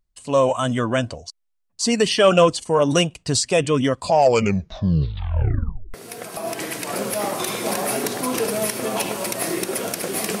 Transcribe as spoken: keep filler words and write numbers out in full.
flow on your rentals. See the show notes for a link to schedule your call and improve.